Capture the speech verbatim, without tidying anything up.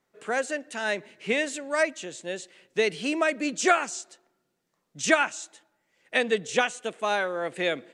present time his righteousness, that he might be just, just, and the justifier of him